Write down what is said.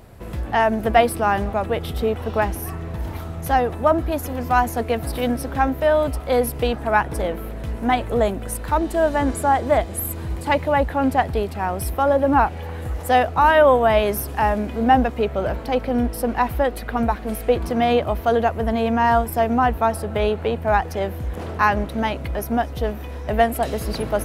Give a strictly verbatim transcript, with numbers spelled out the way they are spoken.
um, the baseline by which to progress. So one piece of advice I give students at Cranfield is be proactive, make links, come to events like this, take away contact details, follow them up. So I always um, remember people that have taken some effort to come back and speak to me or followed up with an email. So my advice would be be proactive and make as much of events like this as you possibly can.